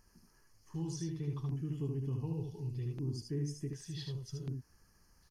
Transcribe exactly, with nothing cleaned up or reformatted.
Fuhr sie den Computer wieder hoch, um den U S B-Stick sicher zu